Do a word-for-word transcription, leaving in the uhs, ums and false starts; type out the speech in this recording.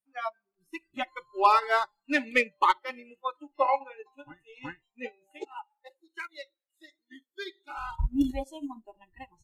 昔日嘅話㗎，你唔明白㗎，你冇法都講嘅，你出事，你唔識啊！Escúchame, significa. Mis besos en Montorneo en Cremas.